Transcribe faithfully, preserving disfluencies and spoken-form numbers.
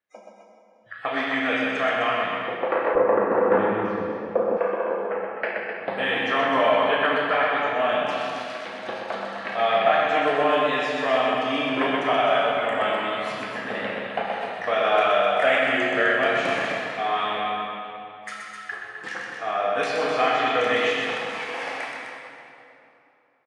How many of you guys have tried donning? Okay, drum roll. Here comes package one. Uh, package number one is from Dean Robitaille. I hope you don't mind me using your name. But uh, thank you very much. Um, uh, this was actually a donation.